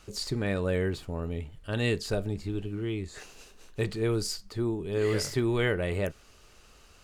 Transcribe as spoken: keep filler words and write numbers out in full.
It's too many layers for me. I needed seventy-two degrees. It it was too it was yeah. too weird. I had